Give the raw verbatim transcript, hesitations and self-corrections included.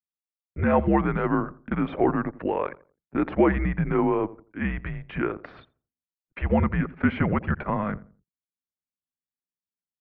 Now more than ever, it is harder to fly. That's why you need to know of A B Jets. If you want to be efficient with your time,